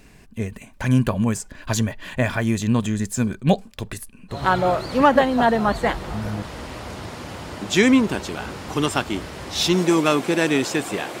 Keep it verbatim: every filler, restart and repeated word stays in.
えー、他人とは思えず、はじめ、えー、俳優陣の充実も突筆。あの未だになれません。住民たちはこの先診療が受けられる施設や